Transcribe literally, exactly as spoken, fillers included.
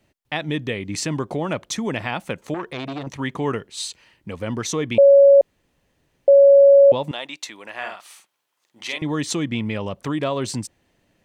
At midday, December corn up two and a half at four eighty and three quarters. November soybean twelve ninety-two and a half. January soybean meal up three dollars and